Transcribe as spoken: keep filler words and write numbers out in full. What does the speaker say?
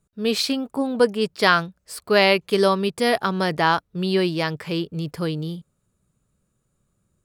ꯃꯤꯁꯤꯡ ꯀꯨꯡꯕꯒꯤ ꯆꯥꯡ square kilometre ꯑꯃꯗ ꯃꯤꯑꯣꯏ ꯌꯥꯡꯈꯩ ꯅꯤꯊꯣꯢꯅꯤ꯫